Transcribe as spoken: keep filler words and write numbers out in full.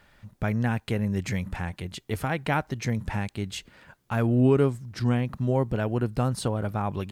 by not getting the drink package. If I got the drink package, I would have drank more, but I would have done so out of obligation.